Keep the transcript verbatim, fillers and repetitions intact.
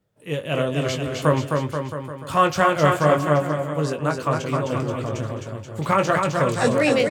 at our leadership from from from from contract or from from what is it? Not contract. From contract to close. Agreement.